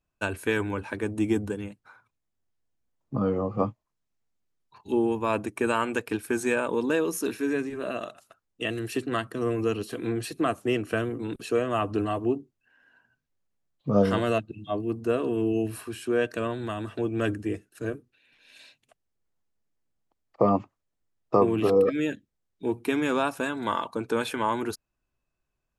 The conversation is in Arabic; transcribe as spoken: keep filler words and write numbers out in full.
على الفهم والحاجات دي جدا يعني. ايوه فاهم. وبعد كده عندك الفيزياء. والله بص الفيزياء دي بقى يعني مشيت مع كذا مدرس، مشيت مع اتنين فاهم، شوية مع عبد المعبود، ايوه محمد عبد المعبود ده، وشوية كمان مع محمود مجدي فاهم. فاهم. طب. والكيمياء، والكيمياء بقى فاهم، مع كنت ماشي مع عمرو